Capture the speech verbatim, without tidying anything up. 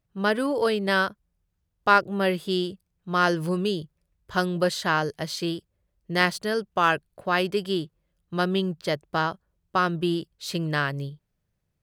ꯃꯔꯨꯑꯣꯏꯅ ꯄꯥꯛꯃꯔꯍꯤ ꯃꯥꯜꯚꯨꯃꯤ ꯐꯪꯕ ꯁꯥꯜ ꯑꯁꯤ ꯅꯦꯁꯅꯦꯜ ꯄꯥꯔꯛ ꯈ꯭ꯋꯥꯏꯗꯒꯤ ꯃꯃꯤꯡ ꯆꯠꯄ ꯄꯥꯝꯕꯤ ꯁꯤꯡꯅꯥꯅꯤ꯫